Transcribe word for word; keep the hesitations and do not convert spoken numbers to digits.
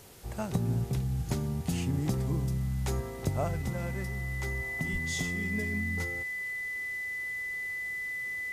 ただ君と離れ一年